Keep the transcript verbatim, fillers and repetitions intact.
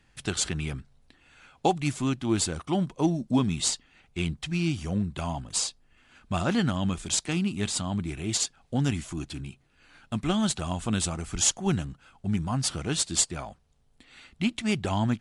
geneem. Op die foto is 'n klomp ou oomies en twee jong dames. Maar hulle name verskyn nie eers saam met die res onder die foto nie. In plaas daarvan is daar 'n verskoning om die mans gerus te stel. Die twee dames